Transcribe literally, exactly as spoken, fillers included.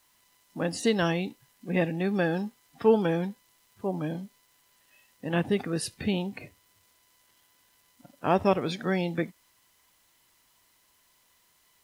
Wednesday night, we had a new moon, full moon, full moon, and I think it was pink. I thought it was green, but